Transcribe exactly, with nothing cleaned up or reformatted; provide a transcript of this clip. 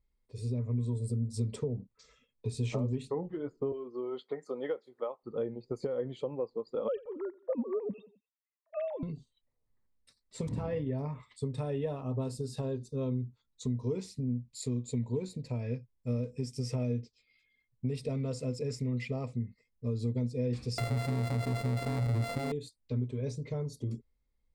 Das ist einfach nur so ein Symptom. Das ist schon also wichtig. Dunkel ist so, so, ich denke, so negativ behaftet eigentlich. Das ist ja eigentlich schon was, was er. Zum Teil ja, zum Teil ja, aber es ist halt ähm, zum größten, zu, zum größten Teil äh, ist es halt nicht anders als Essen und Schlafen. Also ganz ehrlich, das ist, du schläfst, damit du essen kannst, du